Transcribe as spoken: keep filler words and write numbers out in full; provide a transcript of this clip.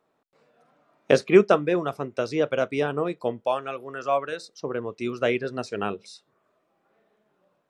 Escriu també una fantasia per a piano i compon algunes obres sobre motius d'aires nacionals.